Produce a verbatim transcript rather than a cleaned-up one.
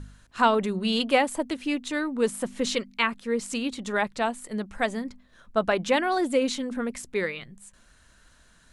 How do we guess at the future with sufficient accuracy to direct us in the present, but by generalization from experience?